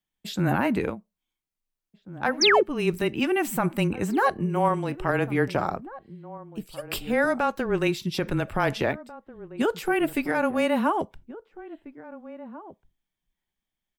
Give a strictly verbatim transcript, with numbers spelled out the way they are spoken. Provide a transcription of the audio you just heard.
that I do. I really believe that even if something is not normally part of your job, if you care about the relationship and the project, you'll try to figure out a way to help. You'll try to figure out a way to help.